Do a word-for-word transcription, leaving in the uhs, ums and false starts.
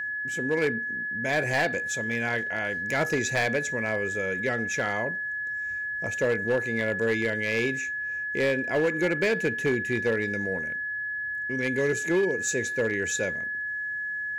some really bad habits. I mean, I, I got these habits when I was a young child. I started working at a very young age, and I wouldn't go to bed till two, two thirty in the morning, and then go to school at six thirty or seven.